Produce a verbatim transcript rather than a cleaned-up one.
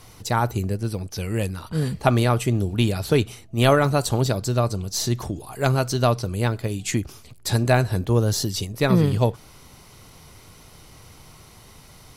家庭的这种责任啊，嗯，他们要去努力啊，所以你要让他从小知道怎么吃苦啊，让他知道怎么样可以去承担很多的事情，这样子以后。嗯